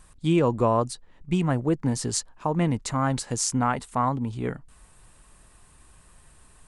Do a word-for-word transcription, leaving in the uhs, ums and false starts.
Ye, O gods, be my witnesses, how many times has night found me here.